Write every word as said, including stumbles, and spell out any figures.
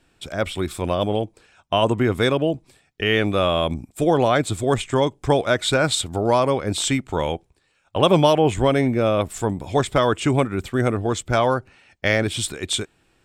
It's absolutely phenomenal. Uh, they'll be available in um, four lines, the four-stroke, Pro X S, Verado, and C-Pro. eleven models running uh, from horsepower two hundred to three hundred horsepower, and it's just it's